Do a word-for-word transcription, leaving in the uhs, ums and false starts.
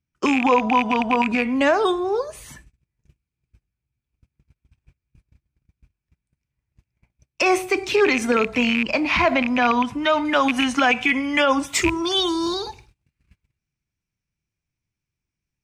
Ooh, whoa, whoa, whoa, whoa, your nose. It's the cutest little thing, and heaven knows no nose is like your nose to me.